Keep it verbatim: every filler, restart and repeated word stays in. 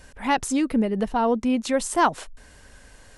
Perhaps you committed the foul deeds yourself.